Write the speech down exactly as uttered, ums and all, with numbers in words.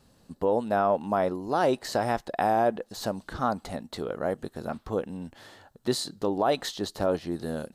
Now my likes, I have to add some content to it, right? Because I'm putting this, the likes just tells you the